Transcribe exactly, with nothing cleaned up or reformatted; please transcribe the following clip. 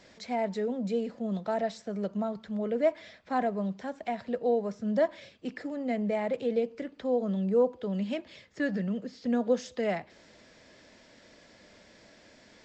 Çerjeğin Ceyhun garaşsızlyk mawtumuly we Farabyň tas ähli owasynda iki günden bäri elektrik togunyň ýokdugyny hem sözüniň üstüne goşdy.